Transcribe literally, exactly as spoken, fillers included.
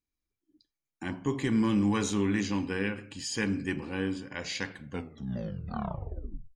Un Pokémon oiseau légendaire qui sème des braises à chaque battement.